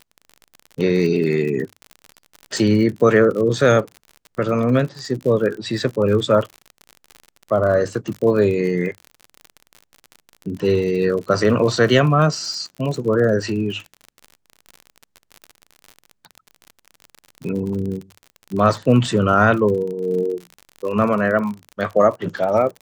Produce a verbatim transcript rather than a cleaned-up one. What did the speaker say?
Eh, sí, podría, o sea, personalmente sí, podré- sí se podría usar para este tipo de, de ocasión, o sería más, ¿cómo se podría decir? Mm, más funcional o de una manera mejor aplicada